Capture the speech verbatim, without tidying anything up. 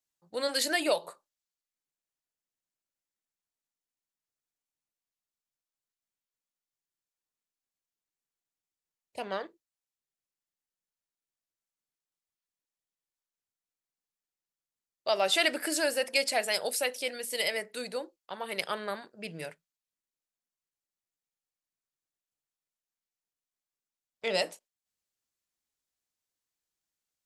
Bunun dışında yok. Tamam. Valla şöyle bir kısa özet geçersen yani offside kelimesini evet duydum ama hani anlam bilmiyorum. Evet.